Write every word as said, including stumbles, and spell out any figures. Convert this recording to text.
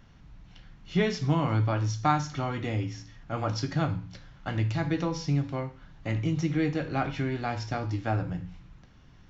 Here's more about his past glory days and what's to come under Capital Singapore, an integrated luxury lifestyle development.